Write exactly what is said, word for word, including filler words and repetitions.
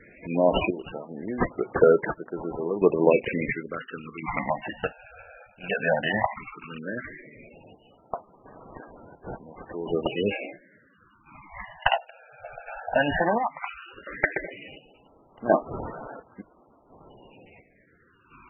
not sure what's happening here, but uh, because there's a little bit of light coming through the back end of the region. You get the idea. Put them in there. More doors over here. And to the rock. Now,